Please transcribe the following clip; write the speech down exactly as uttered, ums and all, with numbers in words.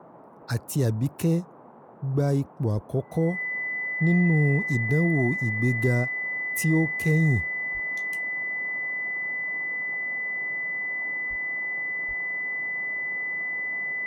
àti Àbíkẹ́ gba ipò àkọ́kọ́ nínú ìdánwò ìgbéga tí ó kẹ́yìn.